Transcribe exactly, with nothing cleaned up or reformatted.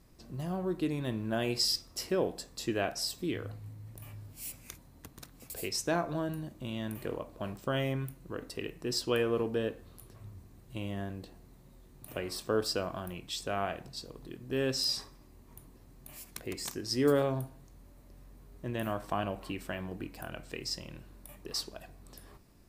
Now we're getting a nice tilt to that sphere. Paste that one and go up one frame, rotate it this way a little bit, and vice versa on each side. So we'll do this, paste the zero, and then our final keyframe will be kind of facing this way.